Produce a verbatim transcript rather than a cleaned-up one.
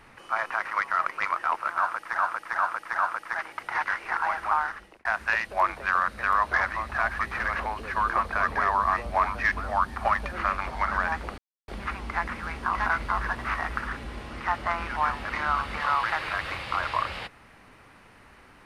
I have taxiway Charlie, Lima, Alpha, Alpha, six, Alpha, six, Alpha, six, Alpha, six. Ready to taxi I F R. S eight one zero zero, heavy taxi two and hold short contact tower on one two four point seven when ready. Team taxiway Alpha, Alpha to six. S eight one zero zero, heavy taxi I F R.